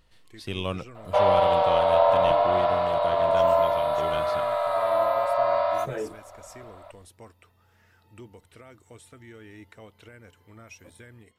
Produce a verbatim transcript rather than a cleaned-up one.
silloin suoravintoaineiden ja kuidun ja kaiken tämmöisen saanti yleensä. Svetska sila u tom sportu. Dubok trag ostavio je i kao trener u našoj zemlji